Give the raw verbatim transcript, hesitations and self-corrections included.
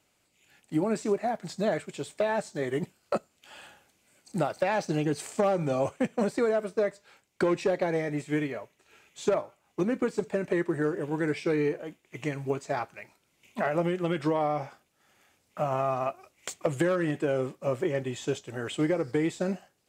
You want to see what happens next, which is fascinating. Not fascinating, it's fun though. You want to see what happens next? Go check out Andy's video. So let me put some pen and paper here, and we're going to show you again what's happening. All right, let me let me draw uh, a variant of, of Andy's system here. So we got a basin,